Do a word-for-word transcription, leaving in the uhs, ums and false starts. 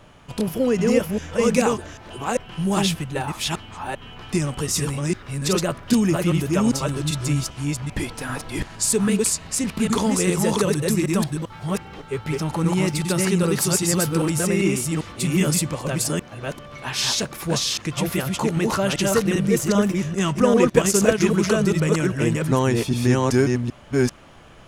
Ton front est nerveux. Regarde, moi je fais de la chat. T'es impressionné. Tu regardes tous les films de Tarantino, tu te dis, putain, ce mec, c'est le plus grand réalisateur de tous les temps. Et puis tant qu'on y est, tu t'inscris dans les cours cinéma de ton lycée, sinon tu deviens insupportable. À chaque fois que tu fais un court métrage, tu essaies de mettre des flingues et un plan où le personnage ouvre le coffre d'une bagnole. Le plan est filmé en deux.